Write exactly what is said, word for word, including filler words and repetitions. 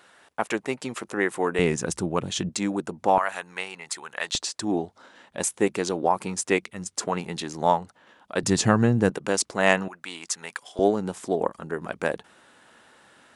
After thinking for three or four days as to what I should do with the bar I had made into an edged tool, as thick as a walking stick and twenty inches long, I determined that the best plan would be to make a hole in the floor under my bed.